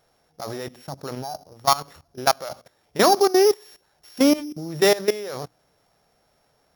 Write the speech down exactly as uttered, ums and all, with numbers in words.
bah, vous allez tout simplement vaincre la peur. Et en bonus, si vous avez